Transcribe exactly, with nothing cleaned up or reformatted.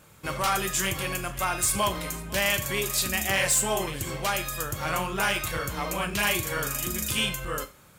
I'm probably drinking and I'm probably smoking. Bad bitch and the ass swollen. You wife her, I don't like her. I one night her, you can keep her.